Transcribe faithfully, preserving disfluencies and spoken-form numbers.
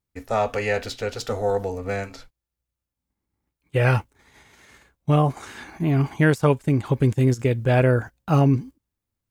you thought. But yeah, just a, just a horrible event. Yeah. Well, you know, here's hoping hoping things get better. Um,